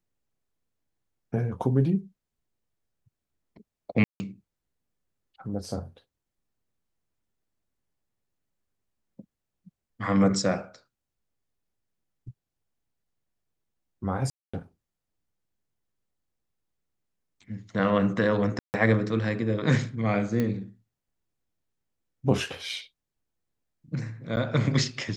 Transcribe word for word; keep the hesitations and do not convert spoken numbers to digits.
آه كوميدي. محمد سعد. محمد سعد. معاه. لا، وانت وانت حاجة بتقولها كده مع زين. بوشكش. آه، مش